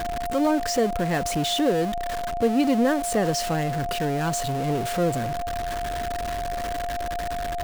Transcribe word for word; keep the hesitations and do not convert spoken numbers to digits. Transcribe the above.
The lark said perhaps he should, but he did not satisfy her curiosity any further.